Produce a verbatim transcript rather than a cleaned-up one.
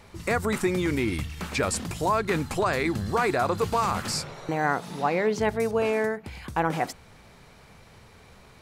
Everything you need. Just plug and play right out of the box. There aren't wires everywhere. I don't have